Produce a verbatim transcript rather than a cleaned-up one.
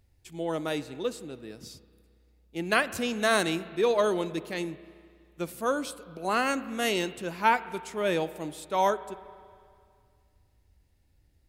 Much more amazing. Listen to this. In nineteen ninety, Bill Irwin became the first blind man to hike the trail from start to